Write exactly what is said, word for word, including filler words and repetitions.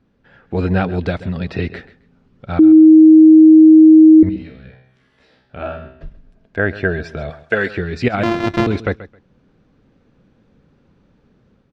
Well, then that will definitely take uh, immediately. Uh, very curious, though. Very curious. Yeah, I really expect...